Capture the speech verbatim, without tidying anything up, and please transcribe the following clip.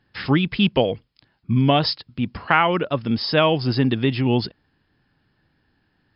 Free people must be proud of themselves as individuals